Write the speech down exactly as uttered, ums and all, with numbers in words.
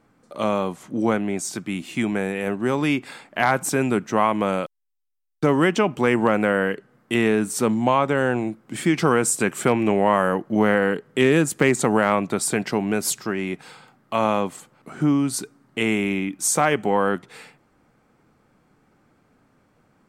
of what it means to be human and really adds in the drama. The original Blade Runner is a modern futuristic film noir where it is based around the central mystery of who's a cyborg.